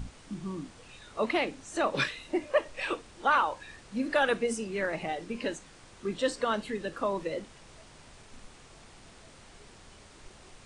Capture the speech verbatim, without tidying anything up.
Mm-hmm. Okay, so, wow, you've got a busy year ahead because we've just gone through the COVID.